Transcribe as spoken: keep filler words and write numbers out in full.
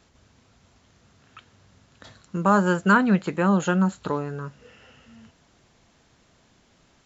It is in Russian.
база знаний у тебя уже настроена